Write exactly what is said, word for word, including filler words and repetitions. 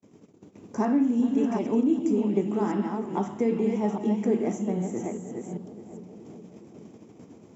Currently, they can only claim the grant after they have incurred expenses.